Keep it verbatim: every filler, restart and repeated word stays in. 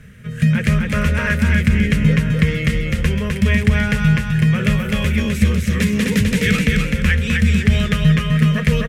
I got my life right here. Woman, woman, wow. My love, I love you so true. I need you one on on.